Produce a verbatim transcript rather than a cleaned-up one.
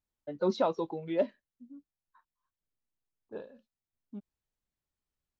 嗯，都需要做攻略。对。